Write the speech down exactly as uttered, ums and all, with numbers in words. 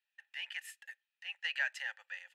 I think it's. I think they got Tampa Bay. If